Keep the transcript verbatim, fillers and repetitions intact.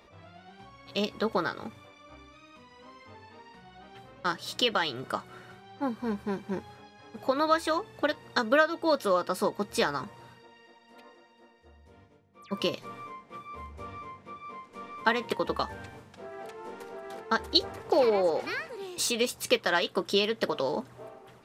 え、どこなの？あ、引けばいいんか。ふんふんふんふん。この場所？これ、あ、ブラッドコーツを渡そう。こっちやな。オッケー。あれってことか。あ、いっこ印つけたらいっこ消えるってこと？